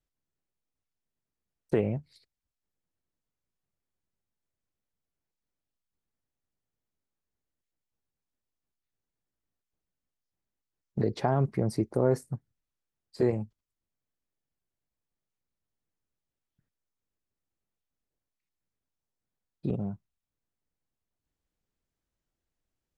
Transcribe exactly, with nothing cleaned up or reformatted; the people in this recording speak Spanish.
Sí, de Champions y todo esto. Sí, y